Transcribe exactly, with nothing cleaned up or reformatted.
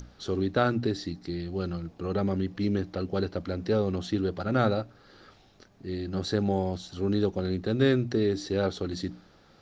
exorbitantes y que, bueno, el programa MIPYMES tal cual está planteado no sirve para nada. Eh, nos hemos reunido con el intendente, se ha solicitado